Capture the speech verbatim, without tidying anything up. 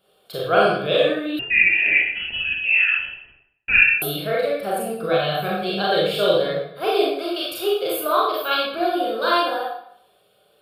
to run very... He heard her cousin Greta from the other shoulder. I didn't think it'd take this long to find Billy and Lila.